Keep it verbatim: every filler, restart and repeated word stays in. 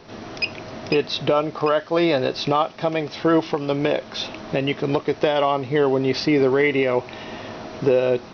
it's done correctly and it's not coming through from the mix. And you can look at that on here when you see the radio. The